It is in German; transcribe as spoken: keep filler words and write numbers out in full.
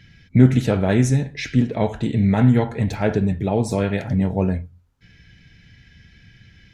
Möglicherweise spielt auch die im Maniok enthaltene Blausäure eine Rolle.